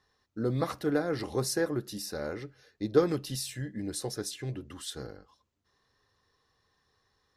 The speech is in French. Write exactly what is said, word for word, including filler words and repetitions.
Le martelage resserre le tissage et donne au tissu une sensation de douceur.